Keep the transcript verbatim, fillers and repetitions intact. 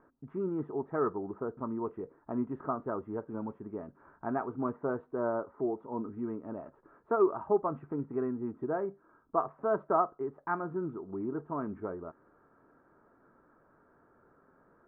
genius or terrible the first time you watch it, and you just can't tell, so you have to go and watch it again. And that was my first uh, thoughts on viewing Annette. So, a whole bunch of things to get into today, but first up, it's Amazon's Wheel of Time trailer.